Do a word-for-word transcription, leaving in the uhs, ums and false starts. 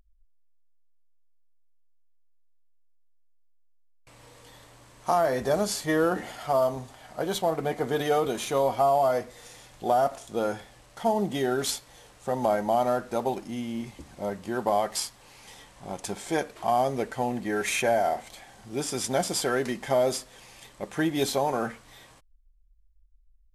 Hi, Dennis here. Um, I just wanted to make a video to show how I lapped the cone gears from my Monarch Double E uh, gearbox uh, to fit on the cone gear shaft. This is necessary because a previous owner